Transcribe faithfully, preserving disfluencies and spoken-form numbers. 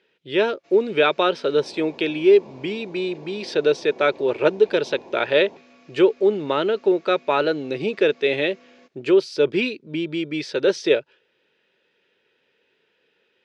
यह उन व्यापार सदस्यों के लिए बी बी बी सदस्यता को रद्द कर सकता है जो उन मानकों का पालन नहीं करते हैं जो सभी बी बी बी सदस्य